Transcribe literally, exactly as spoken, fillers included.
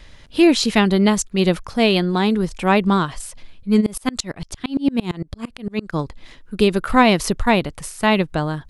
Here she found a nest made of clay and lined with dried moss, and in the center a tiny man, black and wrinkled, who gave a cry of surprise at the sight of Bella.